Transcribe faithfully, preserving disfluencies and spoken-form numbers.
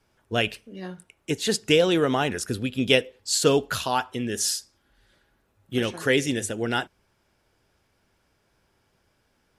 Like, yeah. it's just daily reminders because we can get so caught in this, you For know, sure. craziness that we're not